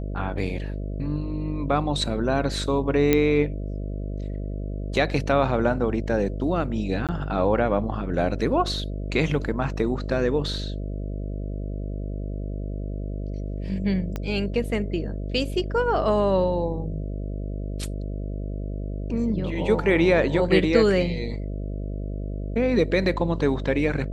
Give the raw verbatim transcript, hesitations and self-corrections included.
A ver, mm, vamos a hablar sobre, ya que estabas hablando ahorita de tu amiga, ahora vamos a hablar de vos. ¿Qué es lo que más te gusta de vos? Ujú. ¿En qué sentido? ¿Físico o qué sé Mm, yo, Yo, yo creería, o, yo o creería virtudes? que eh, depende cómo te gustaría responder.